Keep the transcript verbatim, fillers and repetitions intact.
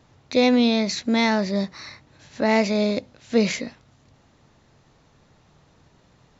Jamie smells Fatty fish.